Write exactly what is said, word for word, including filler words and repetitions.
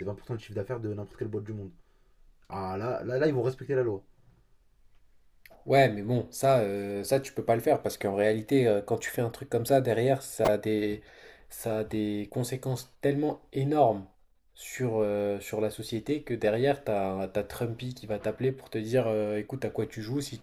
c'est vingt pour cent du chiffre d'affaires de n'importe quelle boîte du monde. Ah là, là, là, ils vont respecter la loi. Ouais, mais bon, ça, euh, ça tu peux pas le faire parce qu'en réalité, euh, quand tu fais un truc comme ça, derrière, ça a des, ça a des conséquences tellement énormes sur, euh, sur la société que derrière, t'as, t'as Trumpy qui va t'appeler pour te dire euh, écoute, à quoi tu joues, si